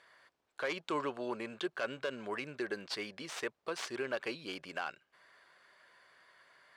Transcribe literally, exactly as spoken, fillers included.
கைதொழுவூ நின்று கந்தன் மொழிந்திடுஞ் செய்தி செப்ப சிறுநகை எய்தினான்.